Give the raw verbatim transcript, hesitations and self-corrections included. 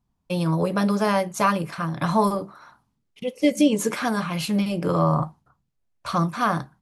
电影了，我一般都在家里看。然后，其实最近一次看的还是那个《唐探》，